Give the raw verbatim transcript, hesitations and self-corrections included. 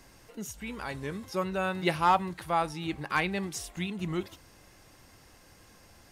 einen Stream einnimmt, sondern wir haben quasi in einem Stream die Möglichkeit,